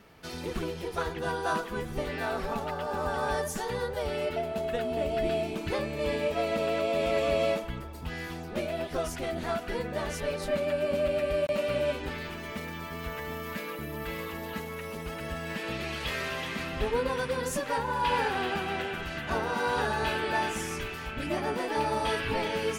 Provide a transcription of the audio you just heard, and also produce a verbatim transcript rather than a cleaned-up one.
If we can find the love within our hearts, then maybe, then maybe, then maybe, miracles can happen as we dream. But we're never gonna survive unless we get a little crazy.